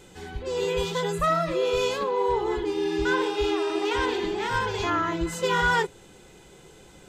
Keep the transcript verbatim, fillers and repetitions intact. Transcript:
你深藏于雾里，山下。